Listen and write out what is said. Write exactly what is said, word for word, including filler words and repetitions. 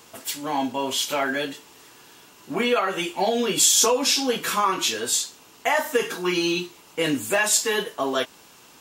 Thrombo started. We are the only socially conscious, ethically invested elect.